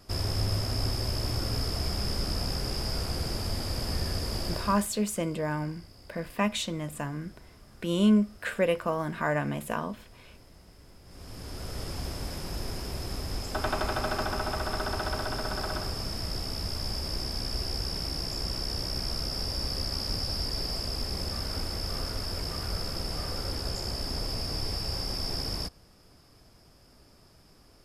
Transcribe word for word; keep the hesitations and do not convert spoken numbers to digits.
Imposter syndrome, perfectionism, being critical and hard on myself,